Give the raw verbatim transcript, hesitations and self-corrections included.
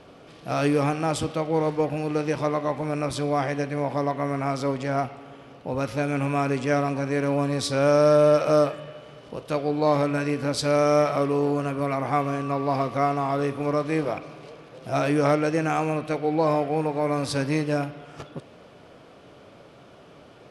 يا أيها الناس اتقوا ربكم الذي خلقكم من نفس واحدة وخلق منها زوجها وبث منهما رجالا كثيرا ونساء واتقوا الله الذي تساءلون به والأرحام إن الله كان عليكم رقيبا يا أيها الذين آمنوا اتقوا الله وقولوا قولا سديدا